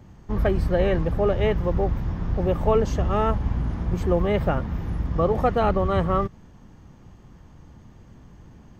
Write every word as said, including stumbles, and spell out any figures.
עמך ישראל בכל העת ובכל שעה בשלומך. ברוך אתה אדוני